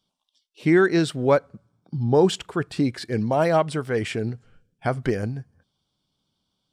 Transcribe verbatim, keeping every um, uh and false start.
Here is what most critiques, in my observation, have been.